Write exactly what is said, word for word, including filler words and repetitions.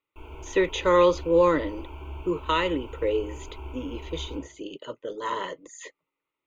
Sir Charles Warren, who highly praised the efficiency of the lads.